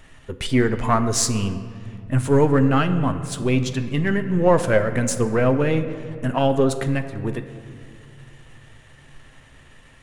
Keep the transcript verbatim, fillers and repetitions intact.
appeared upon the scene, and for over nine months waged an intermittent warfare against the railway and all those connected with it.